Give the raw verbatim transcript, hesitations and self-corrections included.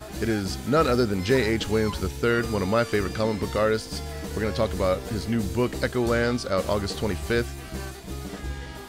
It is none other than J H Williams the third, one of my favorite comic book artists. We're going to talk about his new book, Echolands, out August twenty-fifth.